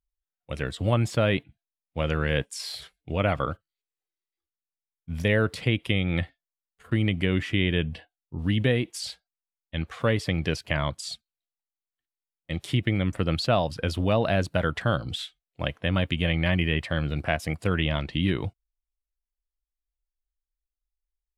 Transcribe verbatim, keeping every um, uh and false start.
whether it's one site, whether it's whatever, they're taking pre-negotiated rebates and pricing discounts and keeping them for themselves, as well as better terms. Like they might be getting ninety-day terms and passing thirty on to you.